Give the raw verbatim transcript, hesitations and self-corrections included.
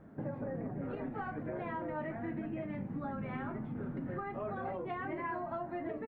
You folks now notice we begin and slow down. We're slowing down to go over the